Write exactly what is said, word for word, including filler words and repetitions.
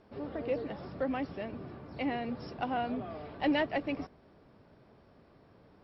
For forgiveness for my sins, and um, and that I think is